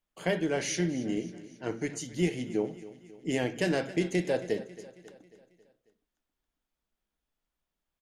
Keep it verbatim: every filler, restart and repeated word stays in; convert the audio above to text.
Près de la cheminée, un petit guéridon et un canapé tête-à-tête.